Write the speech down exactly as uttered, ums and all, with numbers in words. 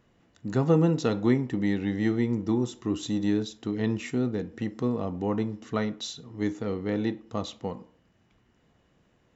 governments are going to be reviewing those procedures to ensure that people are boarding flights with a valid passport